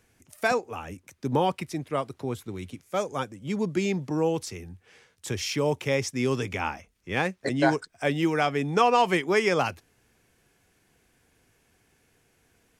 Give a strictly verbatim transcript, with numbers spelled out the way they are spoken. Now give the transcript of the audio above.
It felt like the marketing throughout the course of the week, it felt like that you were being brought in to showcase the other guy, yeah? Exactly. And you were, and you were having none of it, were you, lad?